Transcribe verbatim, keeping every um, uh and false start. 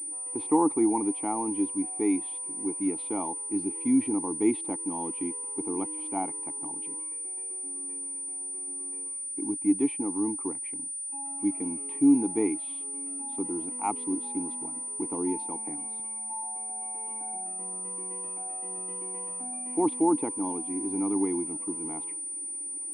Historically, one of the challenges we faced with E S L is the fusion of our base technology with our electrostatic technology. With the addition of room correction, we can tune the base so there's an absolute seamless blend with our E S L panels. Force forward technology is another way we've improved the master.